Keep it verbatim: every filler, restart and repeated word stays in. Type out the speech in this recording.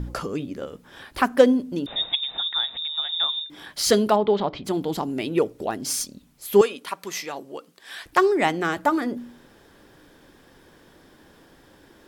可以了，它跟你身高多少体重多少没有关系，所以他不需要问。当然啊，当然